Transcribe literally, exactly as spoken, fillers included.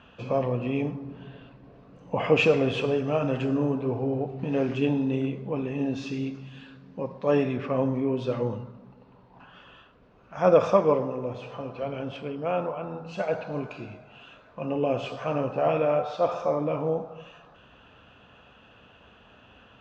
الرجيم وحشر لسليمان جنوده من الجن والإنس والطير فهم يوزعون. هذا خبر من الله سبحانه وتعالى عن سليمان وعن سعة ملكه، وأن الله سبحانه وتعالى سخر له